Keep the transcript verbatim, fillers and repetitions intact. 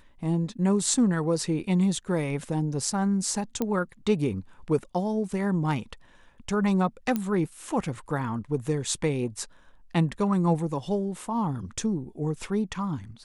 and no sooner was he in his grave than the sons set to work digging with all their might, turning up every foot of ground with their spades, and going over the whole farm two or three times.